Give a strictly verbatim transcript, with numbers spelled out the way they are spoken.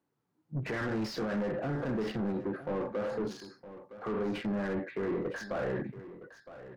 Germany surrendered unconditionally before Brussels' probationary period expired.